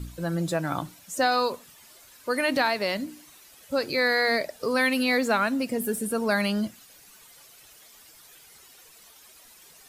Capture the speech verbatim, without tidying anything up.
for them in general. So we're going to dive in. Put your learning ears on because this is a learning